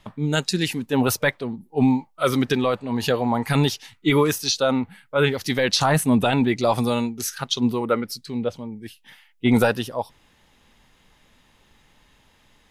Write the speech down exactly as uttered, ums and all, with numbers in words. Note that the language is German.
Natürlich mit dem Respekt um, um, also mit den Leuten um mich herum. Man kann nicht egoistisch dann, weiß ich, auf die Welt scheißen und seinen Weg laufen, sondern das hat schon so damit zu tun, dass man sich gegenseitig auch